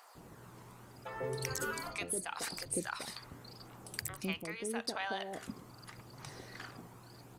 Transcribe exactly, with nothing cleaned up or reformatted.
Good stuff, good stuff. Okay, go use that toilet.